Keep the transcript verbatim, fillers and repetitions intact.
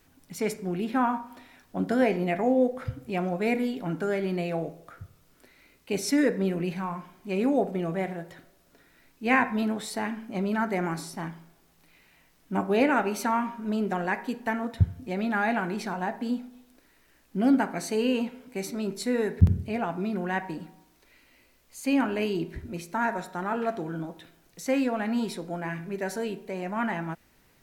sest mu liha on tõeline roog ja mu veri on tõeline jook. Kes sööb minu liha ja joob minu verd, jääb minusse ja mina temasse. Nagu elav isa mind on läkitanud ja mina elan isa läbi, nõnda ka see, kes mind sööb, elab minu läbi. See on leib, mis taevast on alla tulnud. See ei ole niisugune, mida sõid teie vanemad.